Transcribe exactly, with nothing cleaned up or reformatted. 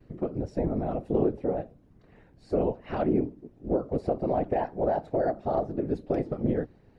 putting the same amount of fluid through it. So how do you work with something like that? Well, that's where a positive displacement meter